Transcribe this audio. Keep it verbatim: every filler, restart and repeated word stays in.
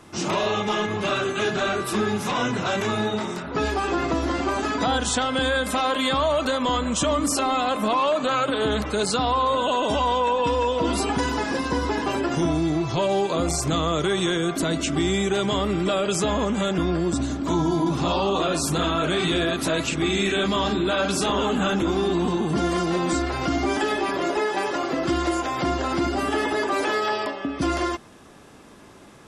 شامان غرقه در طوفان هنوز، پرچم فریادمان چون سروها در اهتزاز، کوه‌ها از نعره تکبیرمان لرزان هنوز، کوه‌ها از نعره تکبیرمان لرزان هنوز.